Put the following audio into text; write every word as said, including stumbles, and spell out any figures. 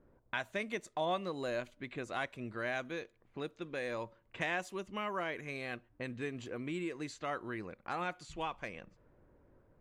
I think it's on the left because I can grab it, flip the bell, cast with my right hand, and then immediately start reeling. I don't have to swap hands.